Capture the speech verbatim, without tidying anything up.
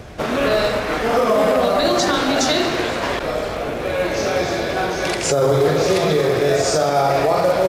So we continue this uh, wonderful